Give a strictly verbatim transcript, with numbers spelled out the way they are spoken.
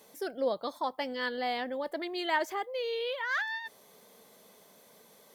สุดหลัวก็ขอแต่งงานแล้วนึกว่าจะไม่มีแล้วชาตินี้